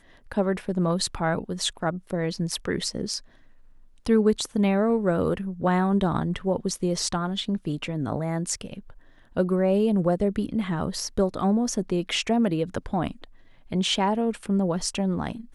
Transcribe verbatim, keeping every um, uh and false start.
covered for the most part with scrub firs and spruces, through which the narrow road wound on to what was the astonishing feature in the landscape, a gray and weather-beaten house built almost at the extremity of the point, and shadowed from the western light